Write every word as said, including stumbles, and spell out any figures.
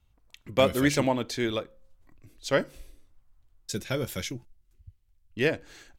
But how the official. reason I wanted to like, sorry, I said how official. Yeah,